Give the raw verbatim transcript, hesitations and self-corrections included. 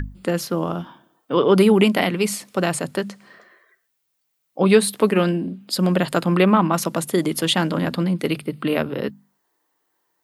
Inte så, och det gjorde inte Elvis på det sättet. Och just på grund, som hon berättade, att hon blev mamma så pass tidigt, så kände hon att hon inte riktigt blev